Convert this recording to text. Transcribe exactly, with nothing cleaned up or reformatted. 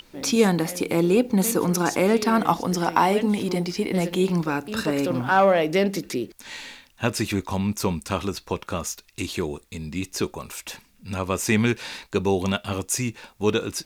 dass die Erlebnisse unserer Eltern auch unsere eigene Identität in der Gegenwart prägen. Herzlich willkommen zum Tachles-Podcast Echo in die Zukunft. Nawaz Semel, geborene Arzi, wurde als